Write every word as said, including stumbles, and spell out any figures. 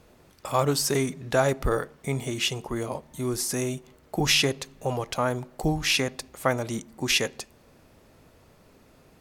How to say diaper in Haitian Creole? You will say couchette one more time. Couchette. Finally, couchette.